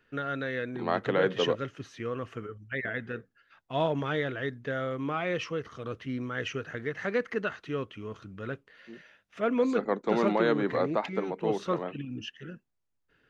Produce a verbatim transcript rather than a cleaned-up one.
انا انا يعني معاك ودلوقتي العدة بقى. شغال في الصيانه، فبيبقى معايا عدد. اه، معايا العده، معايا شويه خراطيم، معايا شويه حاجات حاجات كده احتياطي، واخد بالك. بس فالمهم خرطوم اتصلت المية بيبقى تحت بالميكانيكي الموتور وتوصلت كمان. للمشكله.